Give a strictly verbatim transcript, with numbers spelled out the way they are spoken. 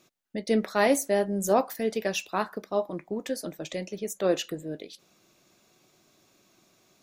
Mit dem Preis werden sorgfältiger Sprachgebrauch und gutes und verständliches Deutsch gewürdigt.